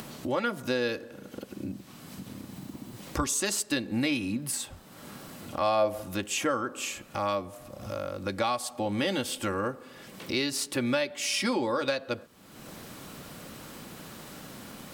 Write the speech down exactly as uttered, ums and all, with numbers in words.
One of the persistent needs of the church, of uh, the gospel minister, is to make sure that the